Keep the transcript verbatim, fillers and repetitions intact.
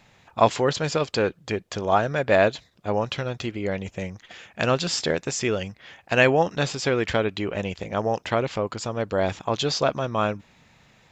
I'll force myself to, to, to lie in my bed. I won't turn on T V or anything, and I'll just stare at the ceiling. And I won't necessarily try to do anything. I won't try to focus on my breath. I'll just let my mind